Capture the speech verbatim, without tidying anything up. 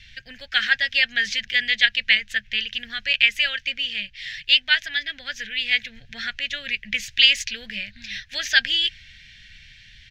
उनको कहा था कि आप मस्जिद के अंदर जाके बैठ सकते हैं, लेकिन वहाँ पे ऐसे औरतें भी हैं। एक बात समझना बहुत ज़रूरी है, जो वहाँ पे जो डिस्प्लेस्ड लोग हैं वो सभी